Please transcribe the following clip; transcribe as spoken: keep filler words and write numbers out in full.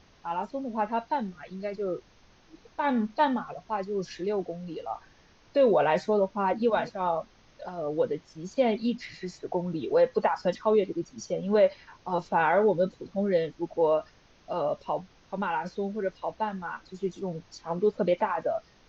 马拉松的话，它半马应该就半半马的话就十六公里了。对我来说的话，一晚上，呃，我的极限一直是十公里，我也不打算超越这个极限，因为呃，反而我们普通人如果呃跑跑马拉松或者跑半马，就是这种强度特别大的，